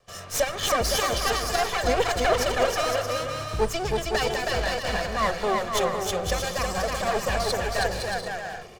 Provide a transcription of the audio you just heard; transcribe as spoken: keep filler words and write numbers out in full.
想好向上三换你换条什么车？我今天带大家来台茂波九九，教大家挑一下手段。